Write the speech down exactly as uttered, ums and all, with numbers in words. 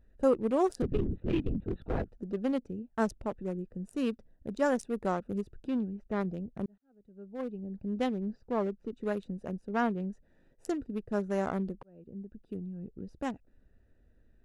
though it would also be misleading to ascribe to the divinity, as popularly conceived, a jealous regard for his pecuniary standing and a habit of avoiding and condemning squalid situations and surroundings simply because they are under grade in the pecuniary respect.